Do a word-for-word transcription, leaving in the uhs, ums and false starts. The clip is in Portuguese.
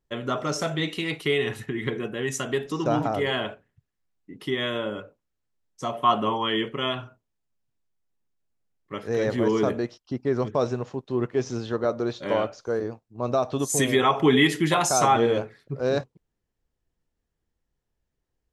Deve dar pra saber quem é quem, né? Tá ligado? Já devem saber todo mundo que Sabe? é, que é safadão aí pra, pra ficar É, de vai olho. saber o que, que, que eles vão fazer no futuro com esses jogadores É. tóxicos aí. Mandar tudo pra, Se um, virar político, pra já sabe, né? cadeia. É,